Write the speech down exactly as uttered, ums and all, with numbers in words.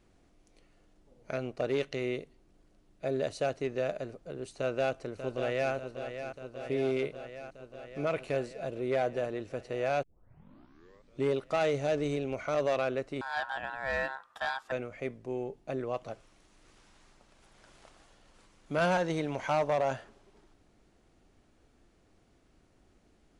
عن طريق الأساتذة الأستاذات الفضليات في مركز الريادة للفتيات لإلقاء هذه المحاضرة التي نحب الوطن. ما هذه المحاضرة؟